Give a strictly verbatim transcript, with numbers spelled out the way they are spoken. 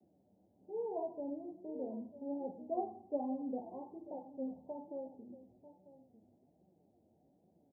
He was a new student who had just joined the architecture faculty.